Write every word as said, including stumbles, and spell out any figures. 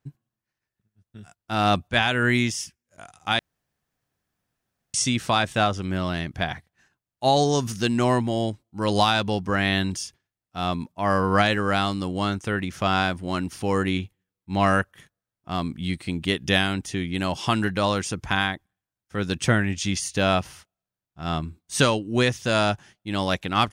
Uh, batteries, I see five thousand milliamp pack. All of the normal, reliable brands um, are right around the one thirty-five, one forty mark. Um, you can get down to, you know, one hundred dollars a pack for the Turnigy stuff. Um, so with, uh, you know, like an